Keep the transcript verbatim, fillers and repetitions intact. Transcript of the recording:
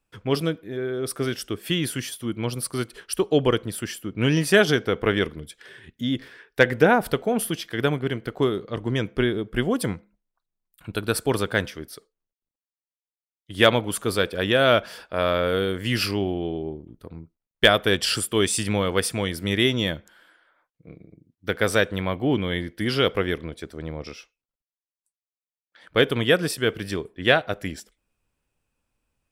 Можно э, сказать, что феи существуют, можно сказать, что оборотни существуют. Но нельзя же это опровергнуть. И тогда, в таком случае, когда мы говорим, такой аргумент при, приводим, тогда спор заканчивается. Я могу сказать, а я э, вижу там, пятое, шестое, седьмое, восьмое измерение, доказать не могу, но и ты же опровергнуть этого не можешь. Поэтому я для себя определил, я атеист.